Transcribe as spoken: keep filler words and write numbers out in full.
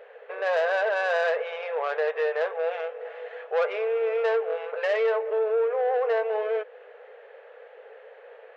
ولدنهم وإنهم ليقولون من